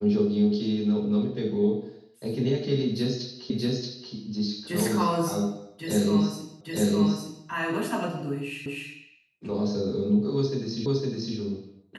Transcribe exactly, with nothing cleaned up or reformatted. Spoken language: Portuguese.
um joguinho que não não me pegou. É que nem aquele Just Ca Just Ca Just Just Cause, Cause, algo Just é esse, Cause, Just é esse. Cause. Ah, eu gostava do dois. Nossa, eu nunca gostei desse gostei desse jogo.